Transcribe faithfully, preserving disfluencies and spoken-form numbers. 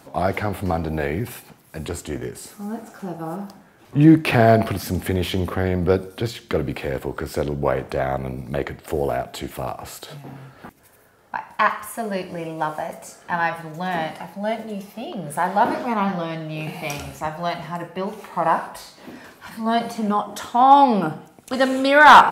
I come from underneath and just do this. Oh, that's clever. You can put some finishing cream, but just got to be careful because that'll weigh it down and make it fall out too fast. Yeah. I absolutely love it, and I've learned, I've learned new things. I love it when I learn new things. I've learned how to build product. I've learned to not tong with a mirror.